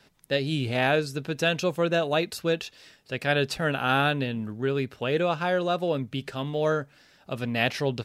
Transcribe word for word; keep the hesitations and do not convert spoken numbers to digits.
that he has the potential for that light switch to kind of turn on and really play to a higher level and become more of a natural